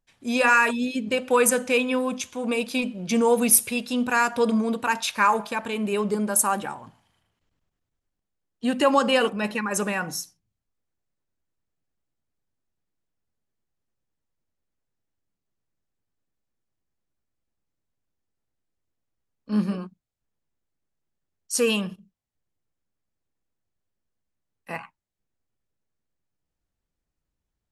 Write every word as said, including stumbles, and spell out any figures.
E aí depois eu tenho, tipo, meio que de novo speaking para todo mundo praticar o que aprendeu dentro da sala de aula. E o teu modelo, como é que é mais ou menos? Uhum. Sim, é.